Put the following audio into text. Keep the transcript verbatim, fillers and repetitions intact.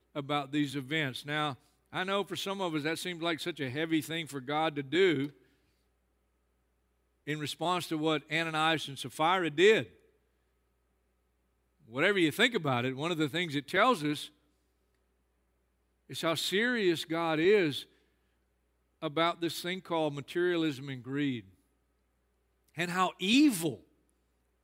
about these events. Now, I know for some of us that seems like such a heavy thing for God to do in response to what Ananias and Sapphira did. Whatever you think about it, one of the things it tells us is how serious God is about this thing called materialism and greed, and how evil